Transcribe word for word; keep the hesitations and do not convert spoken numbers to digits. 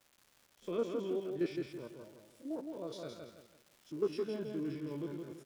So this is what condition four plus seven. So what you're going to do is you're going to look at the